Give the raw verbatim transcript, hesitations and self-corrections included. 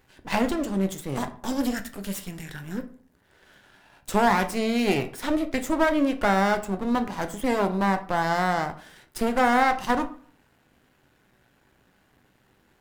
말 좀 전해주세요. 어, 어머니가 듣고 계시겠네 그러면? 저 아직 삼십 대 초반이니까 조금만 봐주세요 엄마 아빠. 제가 바로